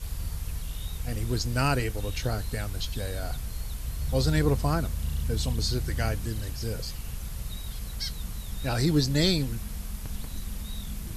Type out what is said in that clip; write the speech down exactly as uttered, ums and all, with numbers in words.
And he was not able to track down this J I. Wasn't able to find him. It was almost as if the guy didn't exist. Now, he was named